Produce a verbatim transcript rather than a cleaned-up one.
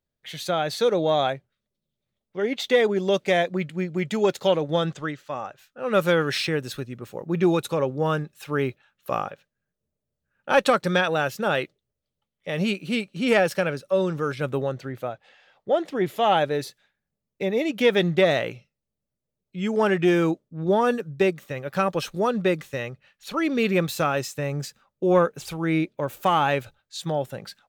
exercise, so do I, where each day we look at, we, we, we do what's called a one, three, five. I don't know if I've ever shared this with you before. We do what's called a one, three, five. I talked to Matt last night, and he he he has kind of his own version of the one, three, five. one, three, five is, in any given day, you want to do one big thing, accomplish one big thing, three medium-sized things, or three or five small things.